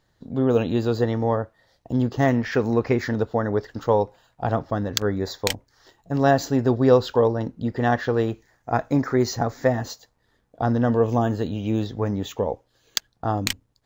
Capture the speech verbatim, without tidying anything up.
we really don't use those anymore. And you can show the location of the pointer with control. I don't find that very useful. And lastly, the wheel scrolling. You can actually uh, increase how fast on the number of lines that you use when you scroll. Um,